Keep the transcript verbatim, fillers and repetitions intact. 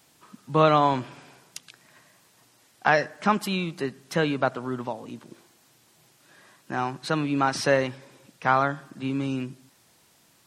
But um, I come to you to tell you about the root of all evil. Now, some of you might say, Kyler, do you mean